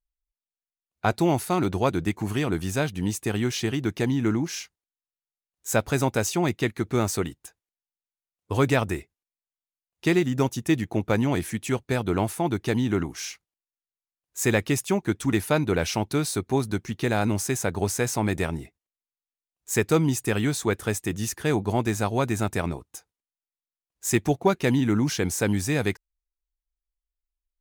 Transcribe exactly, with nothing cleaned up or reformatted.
A-t-on enfin le droit de découvrir le visage du mystérieux chéri de Camille Lelouch? Sa présentation est quelque peu insolite. Regardez. Quelle est l'identité du compagnon et futur père de l'enfant de Camille Lelouch? C'est la question que tous les fans de la chanteuse se posent depuis qu'elle a annoncé sa grossesse en mai dernier. Cet homme mystérieux souhaite rester discret au grand désarroi des internautes. C'est pourquoi Camille Lelouch aime s'amuser avec